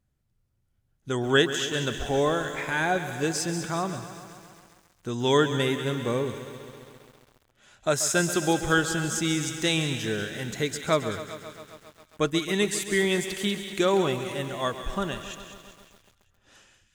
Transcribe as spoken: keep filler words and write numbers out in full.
The rich and the poor have this in common: the Lord made them both. A sensible person sees danger and takes cover, but the inexperienced keep going and are punished.